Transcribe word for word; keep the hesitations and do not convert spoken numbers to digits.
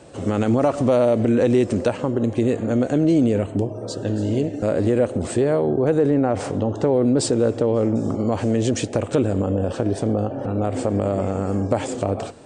معنا مراقبة بالآليات نتاعهم بالإمكانيات أمنيين يراقبوا أمنيين اللي يراقبوا فيها وهذا اللي نعرفه. دونك توا المسألة توا واحد ما ينجمش يطرق لها معناها خلي فما نعرف فما بحث قاعد.